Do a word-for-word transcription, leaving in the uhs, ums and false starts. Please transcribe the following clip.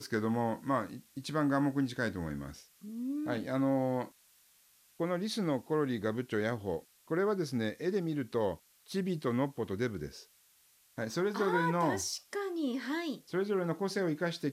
ですけども、まあ一番眼目に近いと思います。はい、あのこのリスのコロリガブッチョヤッホ、これはですね、絵で見るとチビとノッポとデブです。はい、それぞれの確かに、はい、それぞれの個性を生かして